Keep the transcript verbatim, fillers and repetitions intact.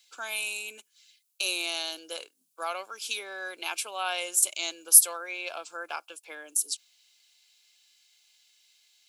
crane and brought over here, naturalized, and the story of her adoptive parents is